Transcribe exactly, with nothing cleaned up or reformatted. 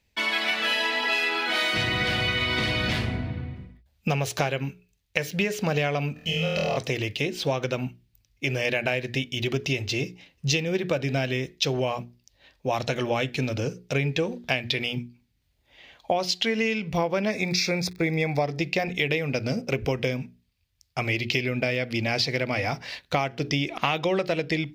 നമസ്കാരം. S B S Malayalam ഇന്നത്തെ വാർത്തയിലേക്ക് സ്വാഗതം. ഇന്ന് രണ്ടായിരത്തി ഇരുപത്തിയഞ്ച് ജനുവരി പതിനാല് ചൊവ്വ. വാർത്തകൾ വായിക്കുന്നത് റിൻറ്റോ ആന്റണി. ഓസ്ട്രേലിയയിൽ ഭവന ഇൻഷുറൻസ് പ്രീമിയം വർദ്ധിക്കാൻ ഇടയുണ്ടെന്ന് റിപ്പോർട്ട്. അമേരിക്കയിലുണ്ടായ വിനാശകരമായ കാട്ടുതീ ആഗോളതലത്തിൽ